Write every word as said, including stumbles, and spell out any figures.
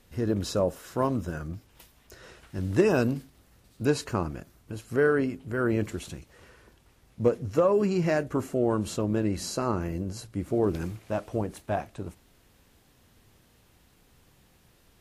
hid himself from them. And then this comment is very, very interesting. But though he had performed so many signs before them, that points back to the